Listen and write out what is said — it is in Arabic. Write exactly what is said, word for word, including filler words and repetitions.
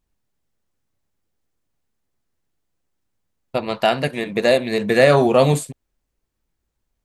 طب ما انت عندك من البدايه من البدايه وراموس.